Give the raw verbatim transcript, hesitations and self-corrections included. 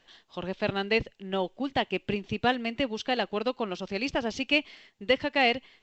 Jorge Fernández no oculta que principalmente busca el acuerdo con los socialistas, así que deja caer